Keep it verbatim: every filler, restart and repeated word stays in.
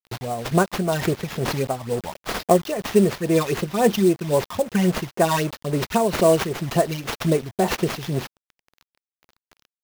as well. Maximise the efficiency of our robots. Our objective in this video is to provide you with the most comprehensive guide on these power sources and techniques to make the best decisions